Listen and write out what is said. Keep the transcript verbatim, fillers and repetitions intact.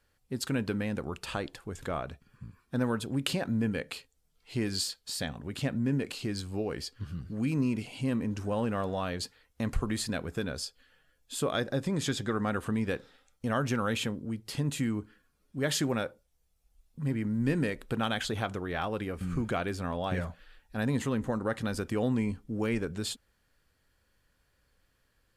it's going to demand that we're tight with God. Mm-hmm. In other words, we can't mimic his sound. We can't mimic his voice. Mm-hmm. We need him indwelling our lives and producing that within us. So I, I think it's just a good reminder for me that in our generation, we tend to, we actually want to maybe mimic, but not actually have the reality of mm. who God is in our life. Yeah. And I think it's really important to recognize that the only way that this